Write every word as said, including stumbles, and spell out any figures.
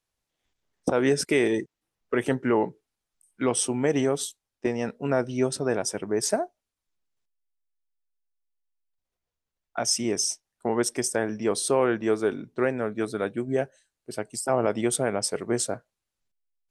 ¿Sabías que, por ejemplo, los sumerios tenían una diosa de la cerveza? Así es. Como ves que está el dios sol, el dios del trueno, el dios de la lluvia, pues aquí estaba la diosa de la cerveza.